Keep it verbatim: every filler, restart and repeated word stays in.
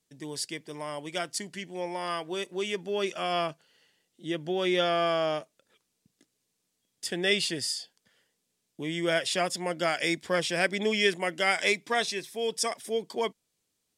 to do a skip the line. We got two people online. Where, where your boy, uh, your boy, uh, Tenacious? Where you at? Shout out to my guy, A Pressure. Happy New Year's, my guy, A Pressure. Full top, full court.